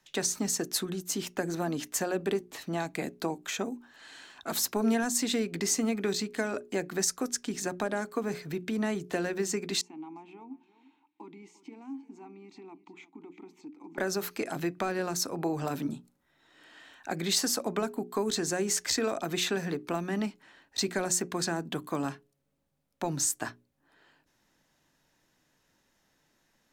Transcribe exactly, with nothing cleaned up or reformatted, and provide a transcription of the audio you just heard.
šťastně se culících takzvaných celebrit v nějaké talk show a vzpomněla si, že jí kdysi někdo říkal, jak ve skotských zapadákovech vypínají televizi, když se namažou, odjistila, zamířila pušku doprostřed obrazovky a vypálila s obou hlavní. A když se z oblaku kouře zajiskřilo a vyšlehly plameny, říkala si pořád dokola: pomsta.